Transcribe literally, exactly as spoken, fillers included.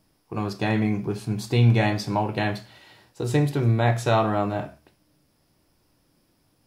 when I was gaming with some Steam games, some older games. So it seems to max out around that